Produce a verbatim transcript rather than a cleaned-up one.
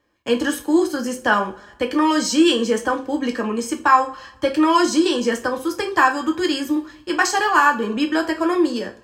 Entre os cursos estão Tecnologia em Gestão Pública Municipal, Tecnologia em Gestão Sustentável do Turismo e Bacharelado em Biblioteconomia.